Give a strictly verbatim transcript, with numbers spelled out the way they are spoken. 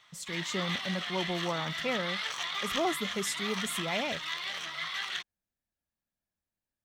administration and the global war on terror, as well as the history of the C I A.